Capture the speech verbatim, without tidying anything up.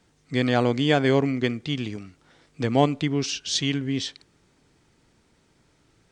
Genealogia Deorum Gentilium, de Montibus Silvis